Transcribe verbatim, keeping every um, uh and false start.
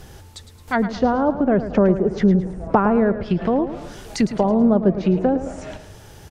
Our job with our stories is to inspire people to fall in love with Jesus